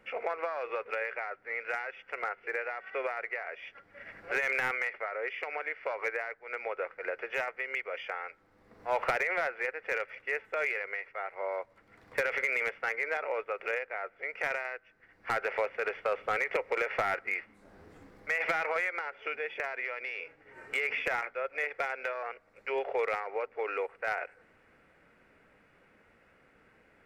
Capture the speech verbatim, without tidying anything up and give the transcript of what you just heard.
شمال و آزادراه قزوین، رشت، مسیر رفت و برگشت. ضمناً محورهای شمالی فاقد هر گونه مداخلت جوی می باشند. آخرین وضعیت ترافیکی سایر محورها: ترافیک نیمه سنگین در آزادراه قزوین کرج، حد فاصله ساسانی تا پل فردیس. محورهای مسعود شریانی: یک شهداد نهبندان، دو خرم‌آباد پل لختر.